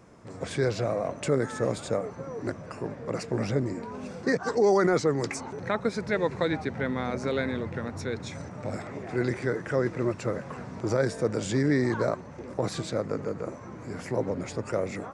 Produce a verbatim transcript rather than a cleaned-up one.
Osvježava, čovjek se osjeća nekako raspoloženiji u ovoj našoj muci. Kako se treba obhoditi prema zelenilu, prema cveću? Pa, prilike kao i prema čovjeku. Zaista da živi i da osjeća da, da, da je slobodno, što kažu.